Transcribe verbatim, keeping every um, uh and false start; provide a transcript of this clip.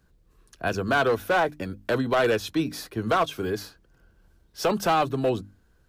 As a matter of fact, and everybody that speaks can vouch for this, sometimes the most